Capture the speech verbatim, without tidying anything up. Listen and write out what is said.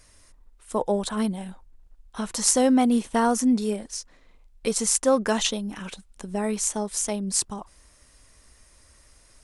For aught I know, after so many thousand years, it is still gushing out of the very self-same spot.